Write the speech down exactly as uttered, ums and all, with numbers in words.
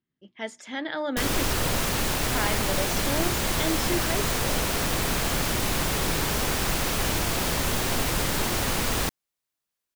Has ten elementary schools, five middle schools, and two high schools.